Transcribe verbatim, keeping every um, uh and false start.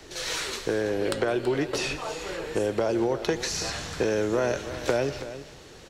e, bel bolit, e, bel vortex e, ve bel